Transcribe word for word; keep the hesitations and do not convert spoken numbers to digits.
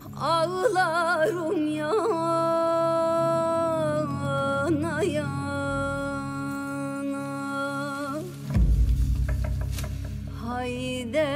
Ağlarım yana yana, haydi.